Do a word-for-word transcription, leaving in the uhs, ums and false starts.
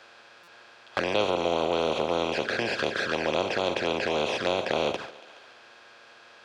I'm never more aware of a room's acoustics than when I'm trying to enjoy a snack ad.